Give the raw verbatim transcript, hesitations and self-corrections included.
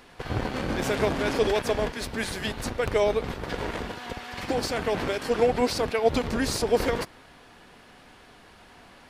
Les cinquante mètres, droite cent vingt plus, plus vite, pas corde. Pour cinquante mètres, long gauche cent quarante plus, referme.